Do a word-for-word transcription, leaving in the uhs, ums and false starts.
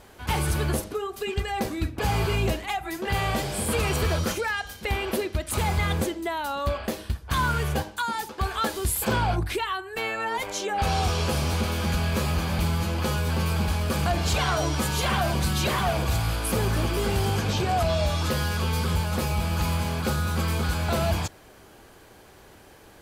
S is for the spoofing of every baby and every man. C is for the crap things we pretend not to know. O is for Osborne, Uncle Smoke and Mirror Joe. Oh, jokes, jokes, jokes, Smoke and Mirror Joe.